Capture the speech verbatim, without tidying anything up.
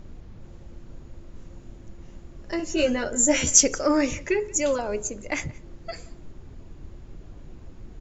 афина зайчик ой как дела у тебя